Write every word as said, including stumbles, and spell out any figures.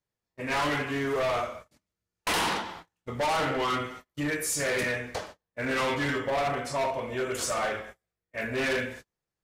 And now I'm going to do uh, the bottom one, get it set in, and then I'll do the bottom and top on the other side, and then